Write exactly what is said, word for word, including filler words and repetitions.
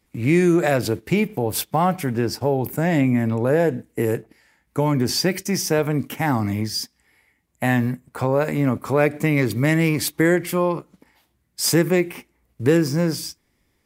you as a people sponsored this whole thing and led it, going to sixty-seven counties and collect, you know, collecting as many spiritual, civic, business,